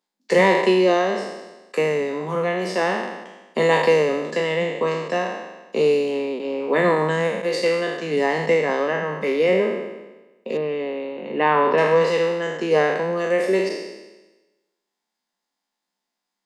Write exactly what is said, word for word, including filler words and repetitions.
tres actividades que debemos organizar, en las que debemos tener en cuenta, eh, bueno, una debe ser una actividad integradora rompehielo, eh, la otra puede ser una actividad como de reflexión.